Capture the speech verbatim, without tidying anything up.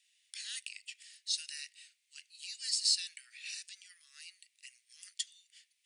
package so that what you as the sender have in your mind and want to